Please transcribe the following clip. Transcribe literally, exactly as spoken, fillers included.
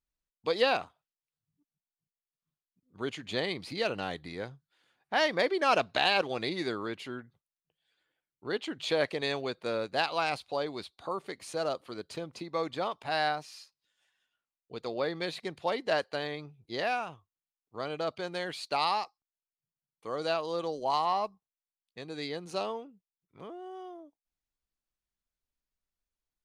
But yeah, Richard James, he had an idea. Hey, maybe not a bad one either, Richard. Richard checking in with the that last play was perfect setup for the Tim Tebow jump pass. With the way Michigan played that thing, yeah. Run it up in there, stop, throw that little lob into the end zone. Oh.